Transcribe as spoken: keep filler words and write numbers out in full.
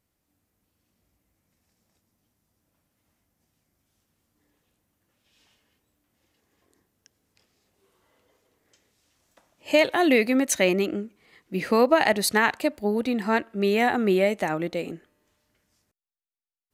Held og lykke med træningen. Vi håber, at du snart kan bruge din hånd mere og mere i dagligdagen.